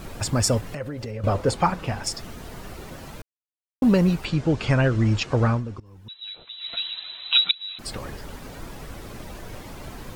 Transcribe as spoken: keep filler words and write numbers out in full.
ask myself every day about this podcast. How many people can I reach around the globe with stories?